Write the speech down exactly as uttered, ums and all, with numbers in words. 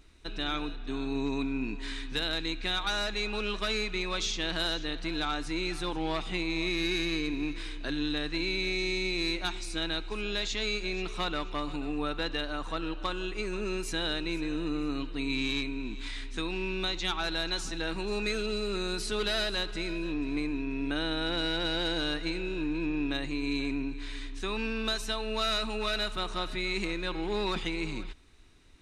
تعدون ذلك عالم الغيب والشهادة العزيز الرحيم الذي أحسن كل شيء خلقه وبدأ خلق الإنسان من طين ثم جعل نسله من سلالة من ماء مهين ثم سواه ونفخ فيه من روحه